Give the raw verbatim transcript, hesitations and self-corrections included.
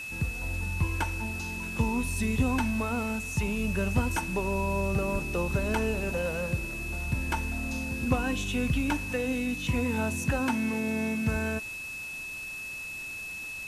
Սիրոմասի գրված բոլոր տողերը Բայց չգիտե չէ հասկանունը